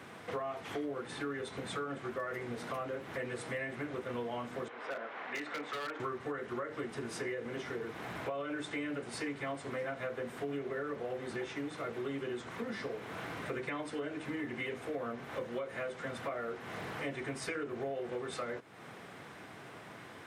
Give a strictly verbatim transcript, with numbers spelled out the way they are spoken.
brought forward serious concerns regarding misconduct and mismanagement within the law enforcement center. These concerns were reported directly to the city administrator. While I understand that the city council may not have been fully aware of all these issues, I believe it is crucial for the council and the community to be informed of what has transpired and to consider the role of oversight